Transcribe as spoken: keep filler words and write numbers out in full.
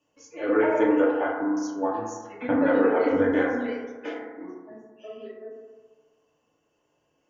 Everything that happens once can never happen again.